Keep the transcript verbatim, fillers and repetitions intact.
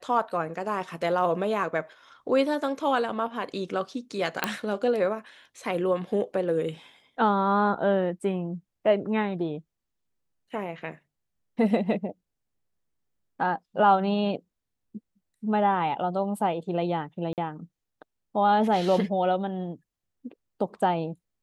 ทอดก่อนก็ได้ค่ะ แต่เราอะไม่อยากแบบ อุ๊ย ถ้าต้องทอดแล้วมาผัดอีก เราขี้เกียจ อะ เราก็เลยว่าใส่รวมฮุไปเลย อ๋อ เออ จริง ก็ง่ายดี ใช่ค่ะ อ่า เรานี่ ไม่ได้อะ เราต้องใส่ทีละอย่าง ทีละอย่าง เพราะว่าใส่รวมโฮแล้วมัน ตกใจ